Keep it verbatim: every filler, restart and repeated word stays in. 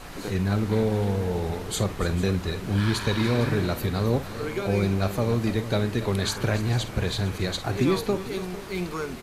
en algo sorprendente, un misterio relacionado o enlazado directamente con extrañas presencias. ¿A ti esto